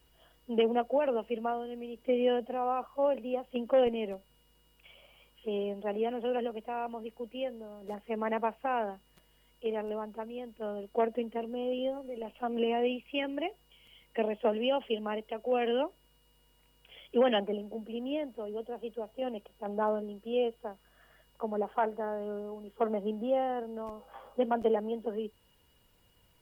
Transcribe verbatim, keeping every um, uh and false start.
de un acuerdo firmado en el Ministerio de Trabajo el día cinco de enero. Eh, en realidad nosotros lo que estábamos discutiendo la semana pasada era el levantamiento del cuarto intermedio de la Asamblea de diciembre, que resolvió firmar este acuerdo. Y bueno, ante el incumplimiento y otras situaciones que se han dado en limpieza, como la falta de uniformes de invierno, desmantelamientos de